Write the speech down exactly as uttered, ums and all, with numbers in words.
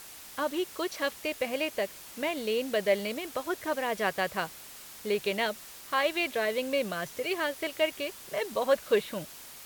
अभी कुछ हफ्ते पहले तक मैं लेन बदलने में बहुत घबरा जाता था, लेकिन अब हाईवे ड्राइविंग में मास्टरी हासिल करके मैं बहुत खुश हूँ।